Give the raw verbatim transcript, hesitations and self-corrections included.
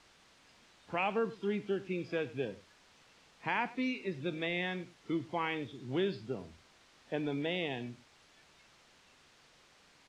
Proverbs three thirteen says this, happy is the man who finds wisdom and the man